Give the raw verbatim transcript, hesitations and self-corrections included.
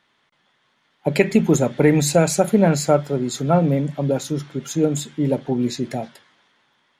Aquest tipus de premsa s'ha finançat tradicionalment amb les subscripcions i la publicitat.